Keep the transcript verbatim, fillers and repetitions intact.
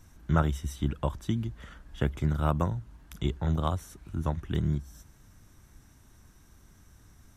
Marie-Cécile Ortigues, Jacqueline Rabin et Andras Zempleni.